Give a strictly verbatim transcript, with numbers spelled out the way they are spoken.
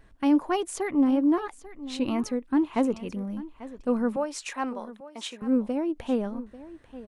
I am quite certain I have not, she answered unhesitatingly, though her voice trembled and she grew very pale.